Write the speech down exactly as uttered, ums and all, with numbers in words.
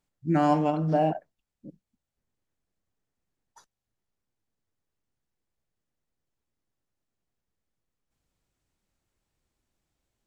No, vabbè.